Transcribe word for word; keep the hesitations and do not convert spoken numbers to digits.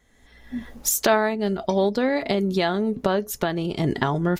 Starring an older and young Bugs Bunny and Elmer